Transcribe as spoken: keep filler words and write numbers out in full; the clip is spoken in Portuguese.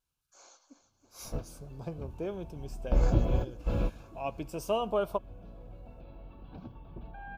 Mas não tem muito mistério, né? Ó, a pizza só não pode falar.